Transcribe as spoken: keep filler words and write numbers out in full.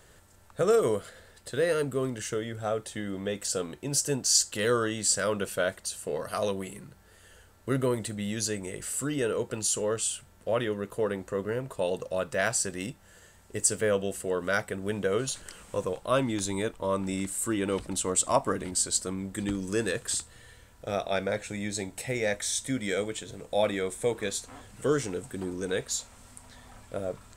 Hello! Today I'm going to show you how to make some instant scary sound effects for Halloween. We're going to be using a free and open source audio recording program called Audacity. It's available for Mac and Windows, although I'm using it on the free and open source operating system G N U Linux. Uh, I'm actually using K X Studio, which is an audio focused version of G N U Linux. Uh,